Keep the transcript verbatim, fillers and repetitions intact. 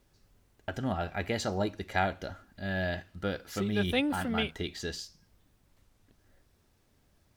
I don't know. I, I guess I like the character, uh, but for See, me, Ant-Man me... takes this.